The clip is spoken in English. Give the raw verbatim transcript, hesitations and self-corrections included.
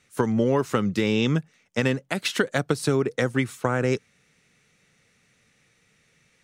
for more from Dame and an extra episode every Friday.